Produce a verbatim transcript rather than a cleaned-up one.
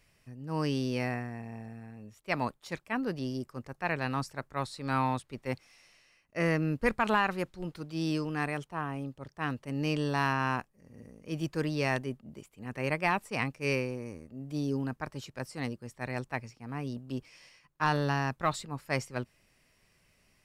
Noi, ehm, stiamo cercando di contattare la nostra prossima ospite, ehm, per parlarvi appunto di una realtà importante nella, ehm, editoria de destinata ai ragazzi e anche di una partecipazione di questa realtà che si chiama IBBY al prossimo festival